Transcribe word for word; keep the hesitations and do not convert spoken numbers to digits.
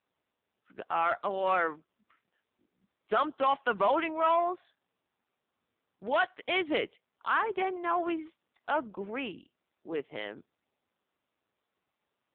or, or dumped off the voting rolls? What is it? I didn't always agree with him.